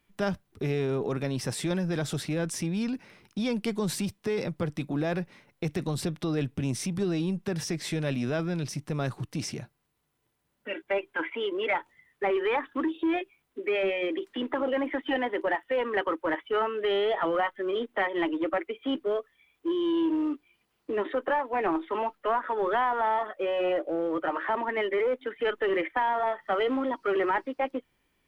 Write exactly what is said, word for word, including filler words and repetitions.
eh, organizaciones de la sociedad civil y en qué consiste en particular este concepto del principio de interseccionalidad en el sistema de justicia. Perfecto, sí, mira, la idea surge de distintas organizaciones, de Corafem, la Corporación de Abogadas Feministas en la que yo participo, y nosotras, bueno, somos todas abogadas eh, o trabajamos en el derecho, ¿cierto?, egresadas, sabemos las problemáticas que